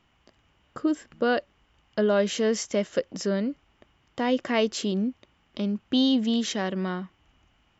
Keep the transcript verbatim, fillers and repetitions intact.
Cuthbert Aloysius Shepherdson Tay Kay Chin and P V Sharma